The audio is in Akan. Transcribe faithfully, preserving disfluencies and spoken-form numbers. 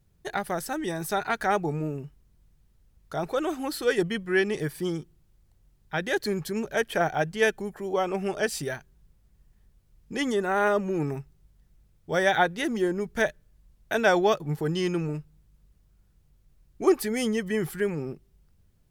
Afasa mmiɛnsa aka abɔ mu. Kanko no ahosuo yɛ bibire ne efi. Adeɛ tuntum atwa adeɛ kurukuruwa no ho ahyia. Ne nyinaa mu no, wɔyɛ adeɛ mmienu pɛ ɛna ɛwɔ mfonin no mu. Wuntumi nyi bi mfiri mu.